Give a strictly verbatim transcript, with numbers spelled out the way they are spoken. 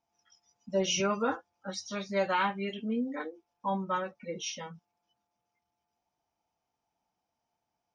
De jove es traslladà a Birmingham, on va créixer.